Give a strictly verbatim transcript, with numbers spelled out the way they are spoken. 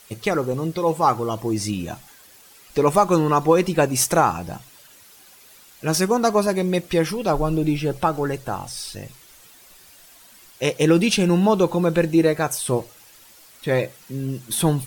È chiaro che non te lo fa con la poesia, te lo fa con una poetica di strada. La seconda cosa che mi è piaciuta quando dice pago le tasse, e, e lo dice in un modo come per dire cazzo, cioè son,